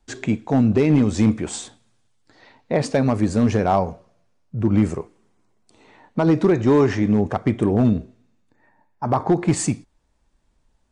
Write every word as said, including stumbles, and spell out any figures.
que condene os ímpios. Esta é uma visão geral do livro. Na leitura de hoje, no capítulo um, Abacuque se